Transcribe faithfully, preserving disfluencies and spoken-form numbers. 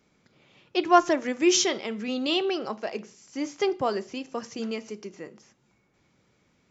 It was a revision and renaming of an existing policy for senior citizens.